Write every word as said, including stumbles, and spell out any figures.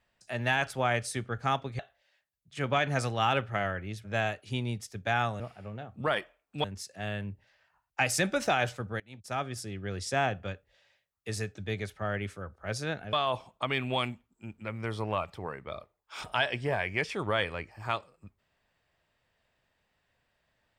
And that's why it's super complicated. Joe Biden has a lot of priorities that he needs to balance. I don't know. Right. And I sympathize for Brittany. It's obviously really sad, but is it the biggest priority for a president? I well, I mean, one, I mean, there's a lot to worry about. I, yeah, I guess you're right. Like how